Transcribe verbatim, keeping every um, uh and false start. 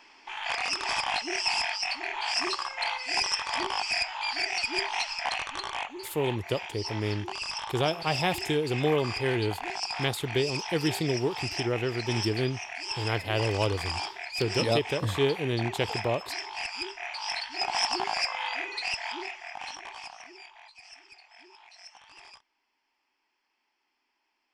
Fill them with duct tape, I mean, because I, I have to, as a moral imperative, masturbate on every single work computer I've ever been given, and I've had a lot of them. So duct yep. tape that shit, and then check the box.